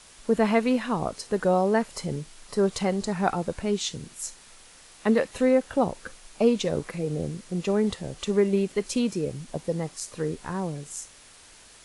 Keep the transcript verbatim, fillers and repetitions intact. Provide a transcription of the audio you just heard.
With a heavy heart the girl left him to attend to her other patients, and at three o'clock Ajo came in and joined her to relieve the tedium of the next three hours.